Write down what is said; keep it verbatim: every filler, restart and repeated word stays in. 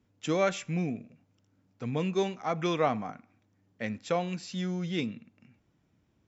Joash Moo, Temenggong Abdul Rahman and Chong Siew Ying.